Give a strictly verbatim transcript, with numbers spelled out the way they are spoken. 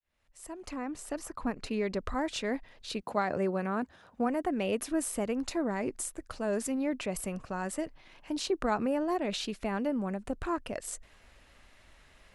Sometimes subsequent to your departure, she quietly went on, one of the maids was setting to rights the clothes in your dressing closet, and she brought me a letter she found in one of the pockets.